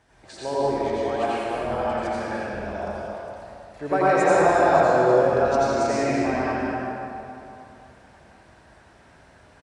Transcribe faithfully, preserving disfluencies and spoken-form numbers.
Slowly, as you watch your eyes extend the belt. If your bike has that belt, so it does stand in line.